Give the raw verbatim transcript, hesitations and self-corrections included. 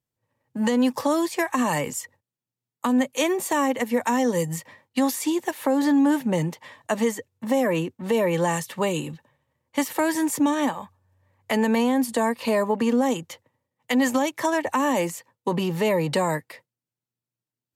Then you close your eyes. On the inside of your eyelids, you'll see the frozen movement of his very, very last wave, his frozen smile, and the man's dark hair will be light, and his light-colored eyes will be very dark.